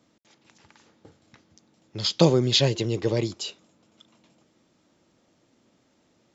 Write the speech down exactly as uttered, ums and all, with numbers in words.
ну что вы мешаете мне говорить